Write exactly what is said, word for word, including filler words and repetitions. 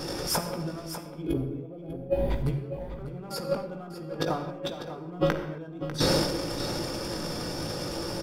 ਸੱਤ ਦਿਨਾਂ ਦੀ ਕੀ ਹੁੰਦੀ ਜਿਹਨਾਂ ਸੱਤਾਂ ਦਿਨਾਂ ਦੇ ਵਿੱਚ ਆ ਚਾਰ ਉਹਨਾਂ ਨੂੰ